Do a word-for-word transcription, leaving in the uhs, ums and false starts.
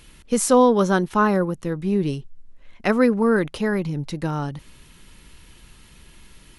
His soul was on fire with their beauty. Every word carried him to God.